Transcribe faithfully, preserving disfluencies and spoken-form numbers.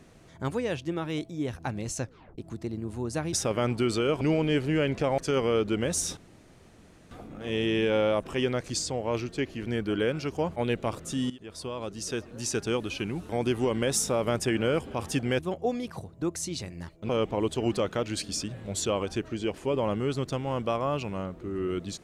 Un voyage démarré hier à Metz. Écoutez les nouveaux arrivants. C'est à vingt-deux heures. Nous, on est venus à une quarante heures de Metz. Et euh, après, il y en a qui se sont rajoutés, qui venaient de l'Aisne, je crois. On est parti hier soir à dix-sept heures de chez nous. Rendez-vous à Metz à vingt et une heures, partie de Metz. Au micro d'Oxygène. Euh, par l'autoroute A quatre jusqu'ici. On s'est arrêté plusieurs fois dans la Meuse, notamment un barrage. On a un peu discuté.